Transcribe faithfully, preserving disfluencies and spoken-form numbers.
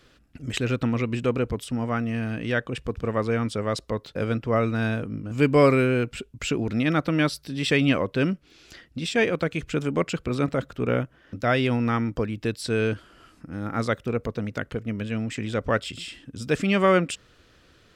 Myślę, że to może być dobre podsumowanie, jakoś podprowadzające Was pod ewentualne wybory przy, przy urnie. Natomiast dzisiaj nie o tym. Dzisiaj o takich przedwyborczych prezentach, które dają nam politycy, a za które potem i tak pewnie będziemy musieli zapłacić. Zdefiniowałem